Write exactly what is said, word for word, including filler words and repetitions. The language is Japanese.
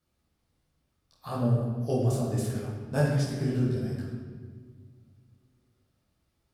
あの大間さんですから、何かしてくれるんじゃないか。